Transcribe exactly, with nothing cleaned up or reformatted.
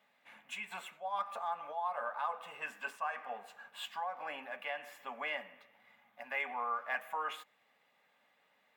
Jesus walked on water out to his disciples, struggling against the wind, and they were at first